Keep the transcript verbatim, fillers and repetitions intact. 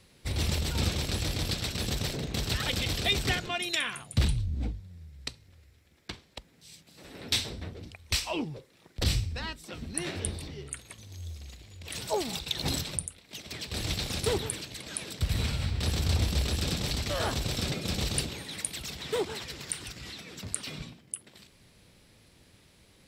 I can take that money now! Oh! That's some ninja shit! Oh!